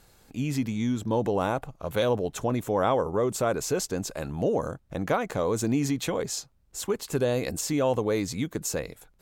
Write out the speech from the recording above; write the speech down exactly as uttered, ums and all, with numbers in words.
Easy-to-use mobile app, available twenty-four hour roadside assistance, and more, and Geico is an easy choice. Switch today and see all the ways you could save.